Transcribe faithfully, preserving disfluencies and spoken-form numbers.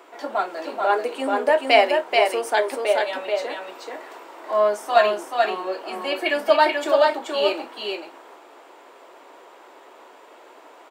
बंद नहीं बंद की हुंदा पैरी पैरी दो सौ साठ पैरियां विच और सॉरी सॉरी इस दे फिर उस तो बाद चौथ चुकीए ने